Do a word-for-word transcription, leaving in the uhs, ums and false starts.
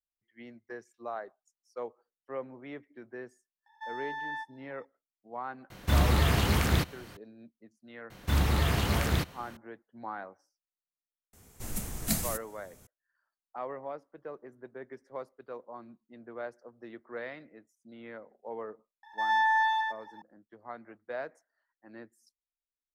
between these lights. So from Lviv to this regions near one thousand kilometers, and it's near one hundred miles far away. Our hospital is the biggest hospital on in the west of the Ukraine. It's near over one thousand two hundred beds, and it's